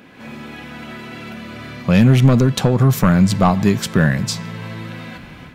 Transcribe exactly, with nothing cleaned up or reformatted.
Leander's mother told her friends about the experience.